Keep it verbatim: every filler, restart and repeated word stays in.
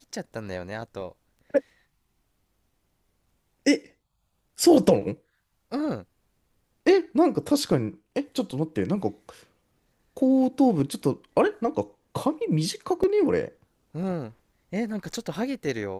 切っちゃったんだよね、あと。え、そうだったの？うん。え、なんか確かに、え、ちょっと待って、なんか後頭部、ちょっと、あれなんか髪短くね俺。うん。え、なんかちょっとハゲてるよ。